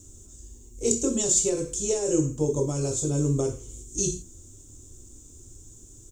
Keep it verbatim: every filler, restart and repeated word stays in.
Esto me hacía arquear un poco más la zona lumbar y